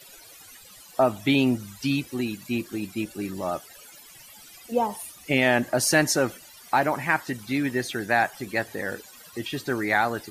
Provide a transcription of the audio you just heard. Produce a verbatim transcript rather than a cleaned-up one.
of being deeply, deeply, deeply loved. Yes. And a sense of, I don't have to do this or that to get there. It's just a reality.